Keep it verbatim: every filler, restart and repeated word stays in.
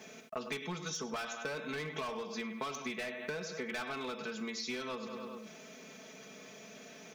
El tipus de subhasta no inclou els imposts directes que graven la transmissió dels